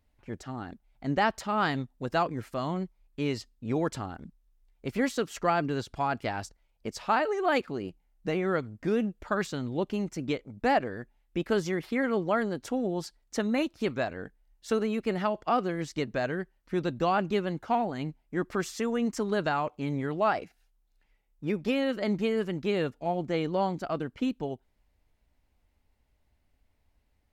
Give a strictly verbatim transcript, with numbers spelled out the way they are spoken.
your time. And that time without your phone is your time. If you're subscribed to this podcast, it's highly likely that you're a good person looking to get better because you're here to learn the tools to make you better so that you can help others get better through the God-given calling you're pursuing to live out in your life. You give and give and give all day long to other people.